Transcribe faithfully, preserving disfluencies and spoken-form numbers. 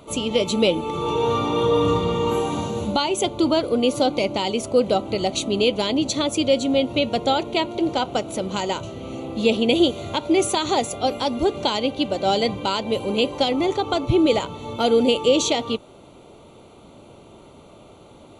Regiment. बाईस अक्टूबर उन्नीस सौ तैंतालीस को डॉक्टर लक्ष्मी ने रानी झांसी रेजिमेंट में बतौर कैप्टन का पद संभाला। यही नहीं, अपने साहस और अद्भुत कार्य की बदौलत बाद में उन्हें कर्नल का पद भी मिला और उन्हें एशिया की